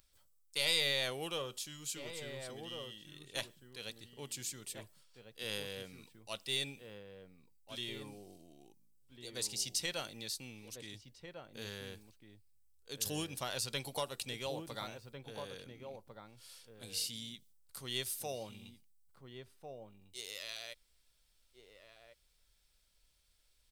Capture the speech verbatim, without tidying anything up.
Ja, ja, ja, otteogtyve syvogtyve. Ja, ja, otteogtyve syvogtyve. Ja, det er rigtigt. otteogtyve syvogtyve. Ja, det er rigtigt. Øhm, og den øhm, og blev, den blev ja, hvad skal jeg sige, tættere, end jeg sådan ja, måske... Hvad skal jeg sige, tættere, end jeg sådan øh, måske... Jeg troede den faktisk, altså den kunne godt være knækket over et par gange. Altså den kunne øh, godt være knækket over et par gange. Man kan sige, K F får en... K F får en... Ja...